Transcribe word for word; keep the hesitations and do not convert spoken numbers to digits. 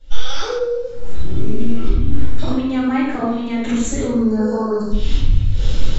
У меня майка, у меня трусы, у меня голый.